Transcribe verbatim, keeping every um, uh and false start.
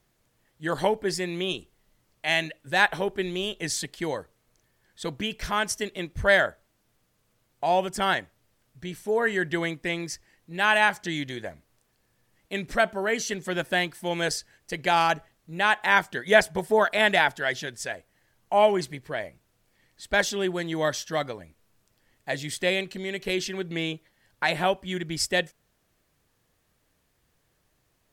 Your hope is in me, and that hope in me is secure. So be constant in prayer all the time, before you're doing things, not after you do them. In preparation for the thankfulness to God, not after. Yes, before and after, I should say. Always be praying, especially when you are struggling. As you stay in communication with me, I help you to be steadfast.